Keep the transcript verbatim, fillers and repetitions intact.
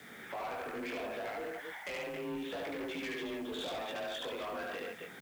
five for neutralized acid, and the secondary teachers will decide to test click on that data.